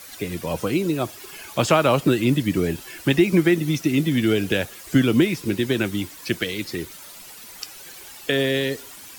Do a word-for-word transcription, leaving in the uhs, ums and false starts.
fællesskaber og foreninger. Og så er der også noget individuelt. Men det er ikke nødvendigvis det individuelle, der fylder mest, men det vender vi tilbage til. Øh,